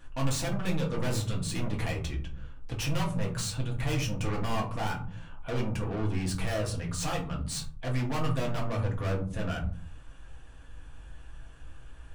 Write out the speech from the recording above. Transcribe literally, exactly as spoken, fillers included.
On assembling at the residence indicated, the chinovniks had occasion to remark that, owing to all these cares and excitements, every one of their number had grown thinner.